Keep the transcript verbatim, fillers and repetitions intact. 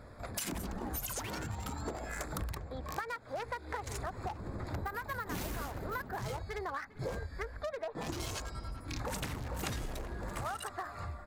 派な警察官にとってさまざまな部下をうまく操るのは必須スキルです。ようこそ